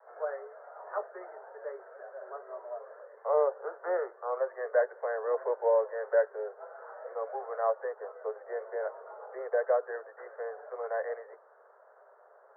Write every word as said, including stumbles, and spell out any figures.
play. How big is today's step and learning on the level? Uh, it's big. Um, let's get back to playing real football, getting back to, you know, moving out thinking. So just getting, being, being back out there with the defense, feeling that energy.